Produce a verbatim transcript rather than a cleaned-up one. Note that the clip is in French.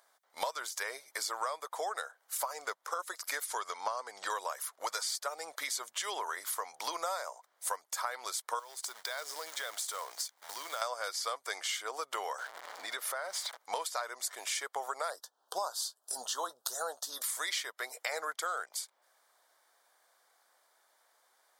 Mother's Day is around the corner. Find the perfect gift for the mom in your life with a stunning piece of jewelry from Blue Nile. From timeless pearls to dazzling gemstones, Blue Nile has something she'll adore. Need it fast? Most items can ship overnight. Plus, enjoy guaranteed free shipping and returns.